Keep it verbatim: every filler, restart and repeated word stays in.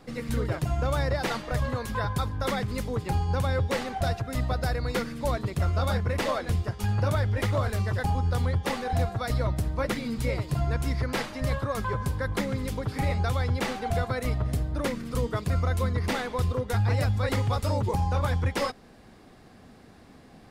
этих людях. Давай рядом прокнемся, а вставать не будем. Давай угоним тачку и подарим ее школьникам. Давай приколимся, давай приколимся, как будто мы умерли вдвоем в один день. Напишем на стене кровью какую-нибудь хрень. Давай не будем говорить друг с другом. Ты прогонишь моего друга, а я твою подругу. Давай прикол.